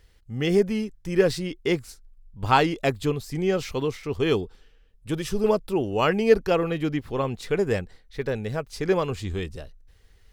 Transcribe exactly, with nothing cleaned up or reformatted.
মেহেদী তিরাশি এক্স ভাই একজন সিনিয়র সদস্য হয়েও যদি শুধুমাত্র ওয়ার্নিংয়ের কারণে যদি ফোরাম ছেড়ে দেন সেটা নেহাত ছেলেমানুষি হয়ে যায়